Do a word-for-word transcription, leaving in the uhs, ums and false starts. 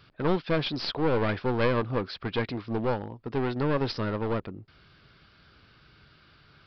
An old-fashioned squirrel rifle lay on hooks projecting from the wall, but there was no other sign of a weapon.